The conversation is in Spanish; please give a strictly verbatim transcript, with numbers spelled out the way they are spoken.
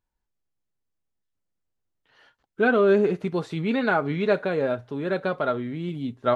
Claro, es, es tipo, si vienen a vivir acá y a estudiar acá para vivir y trabajar